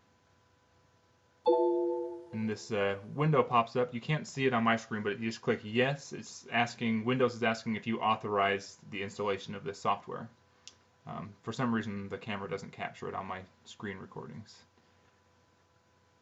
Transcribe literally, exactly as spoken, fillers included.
And this uh, window pops up. You can't see it on my screen, but you just click yes. It's asking, Windows is asking if you authorize the installation of this software. Um, for some reason, the camera doesn't capture it on my screen recordings.